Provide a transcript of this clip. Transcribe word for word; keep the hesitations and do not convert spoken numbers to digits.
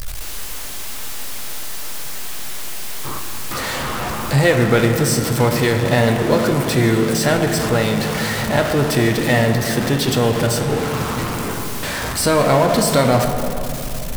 Hey everybody, this is the Fourth here, and welcome to Sound Explained, Amplitude, and the Digital Decibel. So I want to start off